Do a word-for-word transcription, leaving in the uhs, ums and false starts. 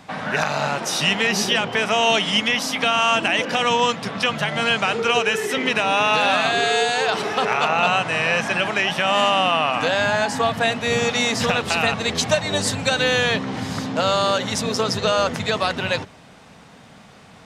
야, 지메시 앞에서 이메시가 날카로운 득점 장면을 만들어냈습니다. 네. 아, 네, 셀레브레이션. 네, 수원 팬들이, 수원 에프씨 팬들이 기다리는 순간을 어, 이승우 선수가 드디어 만들어내고.